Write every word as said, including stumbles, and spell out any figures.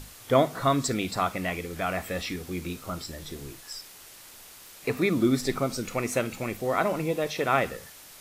Don't come to me talking negative about F S U if we beat Clemson in two weeks. If we lose to Clemson twenty-seven twenty-four, I don't want to hear that shit either.